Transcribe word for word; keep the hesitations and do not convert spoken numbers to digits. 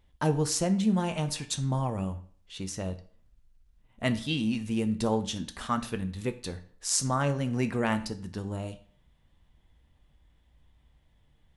"I will send you my answer tomorrow," she said. And he, the indulgent, confident Victor, smilingly granted the delay.